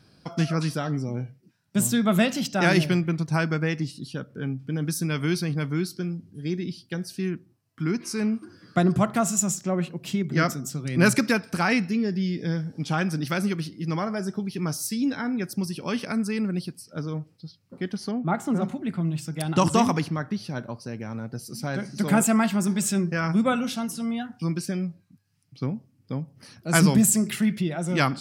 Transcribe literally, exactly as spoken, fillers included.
nicht, was ich sagen soll. Bist du überwältigt, Daniel? Ja, ich bin, bin total überwältigt. Ich hab, bin ein bisschen nervös. Wenn ich nervös bin, rede ich ganz viel Blödsinn. Bei einem Podcast ist das, glaube ich, okay, Blödsinn ja. zu reden. Na, es gibt ja drei Dinge, die äh, entscheidend sind. Ich weiß nicht, ob ich, ich normalerweise gucke ich immer Scene an. Jetzt muss ich euch ansehen, wenn ich jetzt, also, das, geht das so? Magst du unser ja. Publikum nicht so gerne Doch, ansehen? Doch, aber ich mag dich halt auch sehr gerne. Das ist halt du, du so, kannst ja manchmal so ein bisschen ja, rüberluschern zu mir. So ein bisschen, so, so. Das ist also, ein bisschen creepy. Also, ja.